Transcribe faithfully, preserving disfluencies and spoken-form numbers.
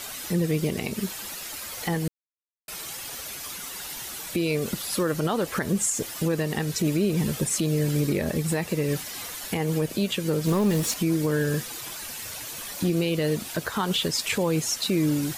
in the beginning, and being sort of another prince within M T V, kind of the senior media executive. And with each of those moments, you were, you made a, a conscious choice to